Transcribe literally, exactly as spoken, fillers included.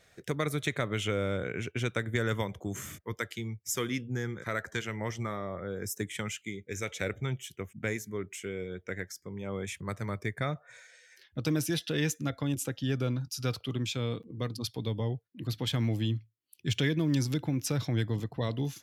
To bardzo ciekawe, że, że, że tak wiele wątków o takim solidnym charakterze można z tej książki zaczerpnąć, czy to w baseball, czy tak jak wspomniałeś, matematyka. Natomiast jeszcze jest na koniec taki jeden cytat, który mi się bardzo spodobał. Gosposia mówi: jeszcze jedną niezwykłą cechą jego wykładów